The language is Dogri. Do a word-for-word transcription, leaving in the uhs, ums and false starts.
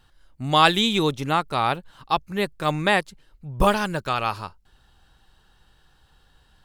माली योजनाकार अपने कम्मै च बड़ा नकारा हा।